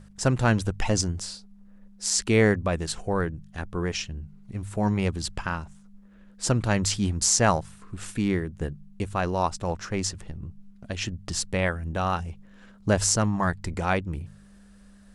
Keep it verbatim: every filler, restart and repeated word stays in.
Sometimes the peasants, scared by this horrid apparition, inform me of his path. Sometimes he himself, who feared that if I lost all trace of him, I should despair and die, left some mark to guide me.